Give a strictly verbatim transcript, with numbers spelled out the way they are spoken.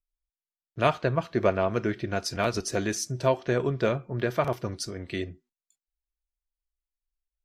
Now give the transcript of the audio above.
Nach der Machtübernahme durch die Nationalsozialisten tauchte er unter, um der Verhaftung zu entgehen.